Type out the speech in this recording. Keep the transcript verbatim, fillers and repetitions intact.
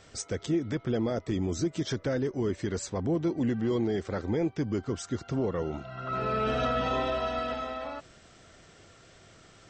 Стакі дыпламаты і музыкі чыталі ў эфіры «Свабоды» улюбёныя фрагменты быкаўскіх твораў.